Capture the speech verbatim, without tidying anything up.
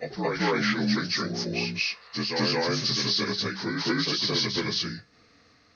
Operational featuring forms designed to facilitate cruise accessibility.